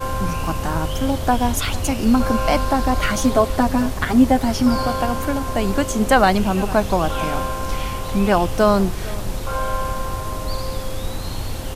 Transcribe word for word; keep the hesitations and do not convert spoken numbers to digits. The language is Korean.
묶었다가 풀었다가 살짝 이만큼 뺐다가 다시 넣었다가 아니다 다시 묶었다가 풀었다. 이거 진짜 많이 반복할 것 같아요. 근데 어떤